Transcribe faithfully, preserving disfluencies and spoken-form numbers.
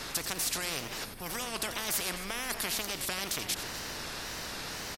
to constrain, but rather as a marketing advantage.